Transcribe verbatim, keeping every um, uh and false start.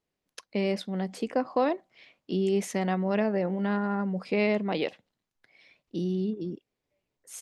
Es una chica joven y se enamora de una mujer mayor. Y